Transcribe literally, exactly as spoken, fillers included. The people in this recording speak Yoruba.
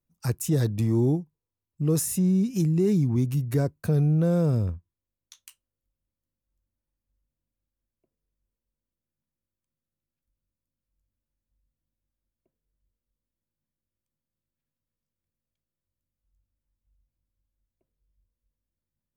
àti Àdìó lọ sí ilé-ìwé gíga kan náà.